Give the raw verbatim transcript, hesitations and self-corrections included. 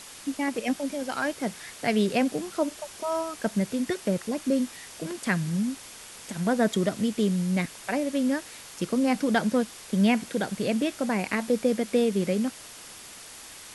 Thực ra thì em không theo dõi thật, tại vì em cũng không không có cập nhật tin tức về Blackpink, cũng chẳng chẳng bao giờ chủ động đi tìm nhạc Blackpink á, chỉ có nghe thụ động thôi. Thì nghe thụ động thì em biết có bài a pê tê pê tê gì đấy nó